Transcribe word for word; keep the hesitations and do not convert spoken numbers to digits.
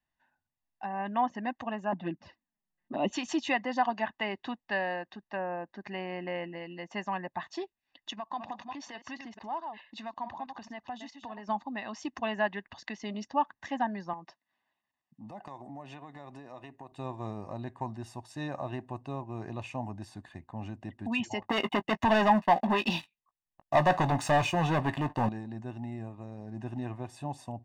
Heu, non, c'est même pour les adultes. Bah, si si tu as déjà regardé toutes, heu, toutes, heu, toutes les les les les saisons et les parties, tu vas comprendre plus et plus l'histoire. Tu vas comprendre que ce n'est pas juste pour les enfants, mais aussi pour les adultes, parce que c'est une histoire très amusante. D'accord, moi j'ai regardé Harry Potter euh, à l'école des sorciers, Harry Potter euh, et la chambre des secrets quand j'étais Oui, petit. c'était c'était pour les enfants, oui. Ah d'accord, donc ça a changé avec le temps. Les, les dernières, euh, les dernières versions sont